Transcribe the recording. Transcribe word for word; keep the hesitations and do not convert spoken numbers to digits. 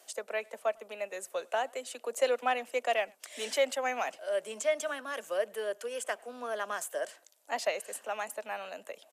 niște proiecte foarte bine dezvoltate și cu țeluri mari în fiecare an, din ce în ce mai mari. Din ce în ce mai mari văd, tu ești acum la master. Așa este, sunt la master în anul întâi.